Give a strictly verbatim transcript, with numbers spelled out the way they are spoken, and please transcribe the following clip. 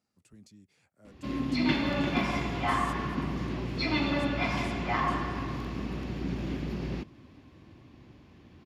twenty twenty.